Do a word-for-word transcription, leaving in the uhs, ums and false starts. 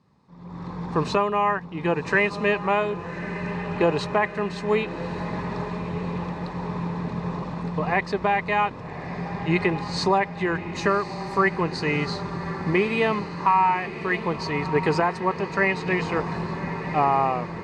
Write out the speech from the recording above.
From Sonar, you go to transmit mode, go to spectrum sweep. We'll exit back out. You can select your chirp frequencies, medium, high frequencies, because that's what the transducer uh,